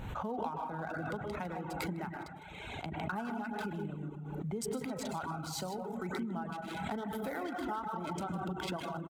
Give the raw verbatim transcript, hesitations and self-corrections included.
co-author of a book titled Connect. And I am not kidding you, this book has taught me so freaking much, and I'm fairly confident it's on the bookshelf of